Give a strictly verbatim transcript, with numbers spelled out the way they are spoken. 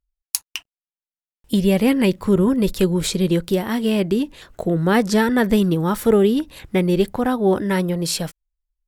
Iria rĩa Naikuru nĩ kĩgucĩrĩrio kĩa agendi kuma nja na thĩinĩ wa bũrũri na nĩ rĩkoragwo na nyoni cia